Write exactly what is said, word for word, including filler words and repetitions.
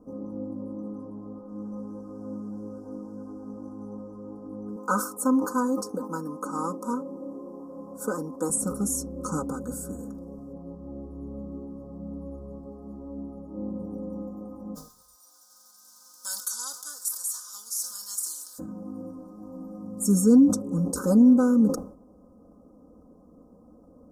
Achtsamkeit mit meinem Körper für ein besseres Körpergefühl. Mein Körper ist das Haus meiner Seele. Sie sind untrennbar mit